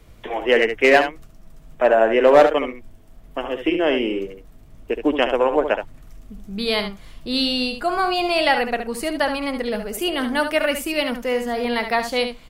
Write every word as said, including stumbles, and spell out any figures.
últimos días que quedan para dialogar con, con los vecinos y que escuchen esta propuesta. Bien, ¿y cómo viene la repercusión también entre los vecinos, no? ¿Qué reciben ustedes ahí en la calle